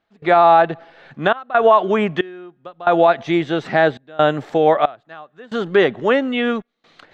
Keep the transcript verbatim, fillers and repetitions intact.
God, not by what we do, but by what Jesus has done for us. Now, this is big. When you